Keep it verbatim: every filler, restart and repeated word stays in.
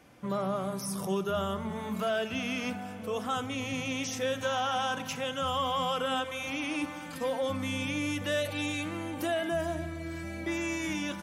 از خودم ولی تو همیشه در کنارمی، تو امید این